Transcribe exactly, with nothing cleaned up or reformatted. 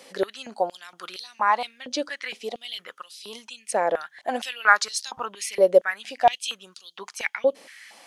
grâu din comuna Burila Mare merge către firmele de profil din țară. În felul acesta, produsele de panificație din producția auto